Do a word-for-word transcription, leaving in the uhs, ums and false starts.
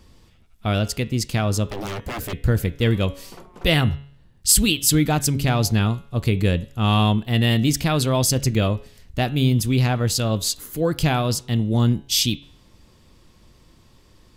All right, let's get these cows up a ladder. Perfect, perfect. There we go. Bam. Sweet. So we got some cows now. Okay, good. Um, and then these cows are all set to go. That means we have ourselves four cows and one sheep.